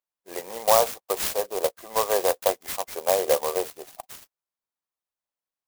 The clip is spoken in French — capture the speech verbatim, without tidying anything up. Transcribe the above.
Les Nîmoises possèdent la plus mauvaise attaque du championnat et la mauvaise défense.